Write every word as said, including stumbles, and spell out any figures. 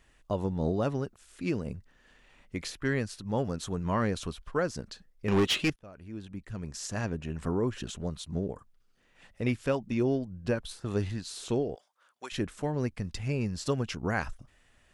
of a malevolent feeling. He experienced moments when Marius was present, in which he thought he was becoming savage and ferocious once more. And he felt the old depths of his soul, which had formerly contained so much wrath,